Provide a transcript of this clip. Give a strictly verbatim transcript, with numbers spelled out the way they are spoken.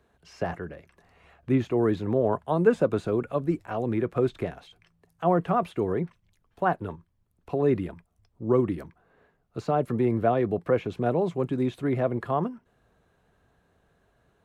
Saturday. These stories and more on this episode of the Alameda Postcast. Our top story, platinum, palladium, rhodium. Aside from being valuable precious metals, what do these three have in common?